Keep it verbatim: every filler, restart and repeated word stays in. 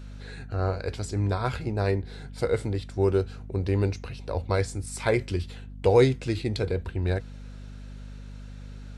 äh, etwas im Nachhinein veröffentlicht wurde und dementsprechend auch meistens zeitlich deutlich hinter der Primär